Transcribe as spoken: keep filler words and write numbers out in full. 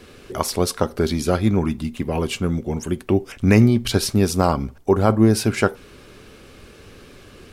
a Slezska, kteří zahynuli díky válečnému konfliktu, není přesně znám. Odhaduje se však